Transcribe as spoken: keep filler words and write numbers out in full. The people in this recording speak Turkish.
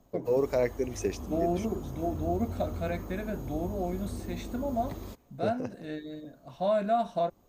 Doğru karakteri mi seçtin diye Doğru düşünüyorsun. do- doğru ka- karakteri ve doğru oyunu seçtim ama ben e, hala